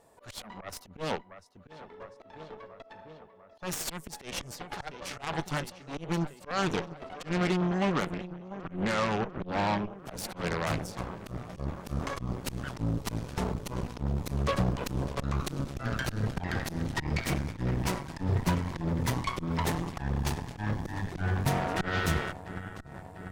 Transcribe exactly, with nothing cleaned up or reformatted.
some rust to build. Place surface stations to cut travel times even further, generating more revenue. No long escalator rides.